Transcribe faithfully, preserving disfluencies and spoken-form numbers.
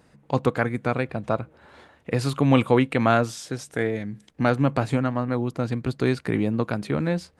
o tocar guitarra y cantar. Eso es como el hobby que más, este, más me apasiona, más me gusta. Siempre estoy escribiendo canciones